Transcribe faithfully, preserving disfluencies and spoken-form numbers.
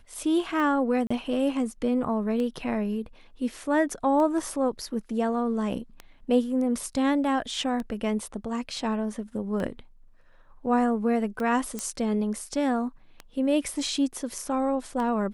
See how, where the hay has been already carried, he floods all the slopes with yellow light, making them stand out sharp against the black shadows of the wood, while where the grass is standing still, he makes the sheets of sorrel flower